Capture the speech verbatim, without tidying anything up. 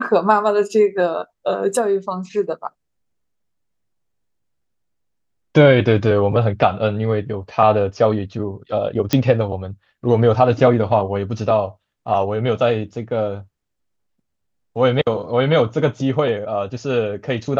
和妈妈的这个呃教育方式的吧。对对对，我们很感恩，因为有他的教育就呃有今天的我们。如果没有他的教育的话，我也不知道啊、我也没有在这个，我也没有我也没有这个机会呃，就是可以触到。